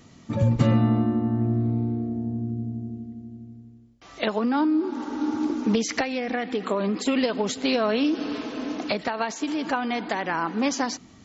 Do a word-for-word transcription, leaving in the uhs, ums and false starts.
Egunon, Bizkaia Irratiko entzule guztioi eta basilika honetara mesaz